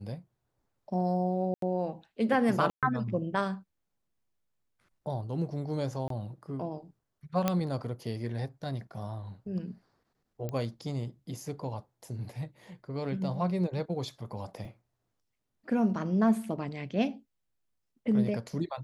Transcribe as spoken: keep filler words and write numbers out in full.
네? 어, 그 일단은 만나면 사람이랑 본다. 어 너무 궁금해서 그 어, 사람이나 그렇게 얘기를 했다니까 음, 뭐가 있긴 이- 있을 것 같은데 그거를 일단 음. 확인을 해보고 싶을 것 같아. 그럼 만났어, 만약에. 근데, 그러니까 둘이 만